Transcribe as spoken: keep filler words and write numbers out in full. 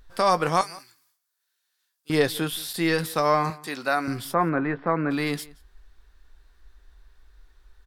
til Abraham. Jesus sa til dem, sannelig, sannelig,